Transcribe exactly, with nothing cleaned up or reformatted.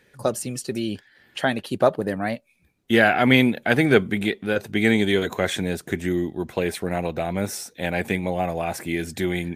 club seems to be trying to keep up with him, right? Yeah, I mean, I think the be- at the beginning of the other question is, could you replace Renato Damas? And I think Milan Lasky is doing